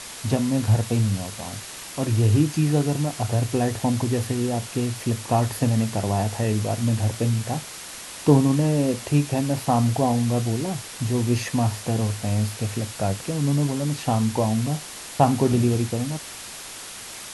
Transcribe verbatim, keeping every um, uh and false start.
जब मैं घर पे नहीं होता हूँ। और यही चीज़ अगर मैं अदर प्लेटफॉर्म को, जैसे ये आपके फ्लिपकार्ट से मैंने करवाया था, एक बार मैं घर पे नहीं था, तो उन्होंने ठीक है मैं शाम को आऊँगा बोला। जो विश मास्टर होते हैं इसके फ्लिपकार्ट के, उन्होंने बोला मैं शाम को आऊँगा, शाम को डिलीवरी करूँगा।